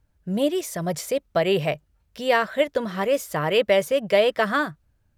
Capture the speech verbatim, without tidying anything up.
मेरी समझ से परे है कि आख़िर तुम्हारे सारे पैसे गए कहाँ?